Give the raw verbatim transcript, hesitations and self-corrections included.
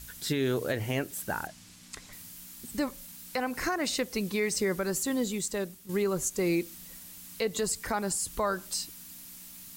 to enhance that. The, and I'm kind of shifting gears here, but as soon as you said real estate, it just kind of sparked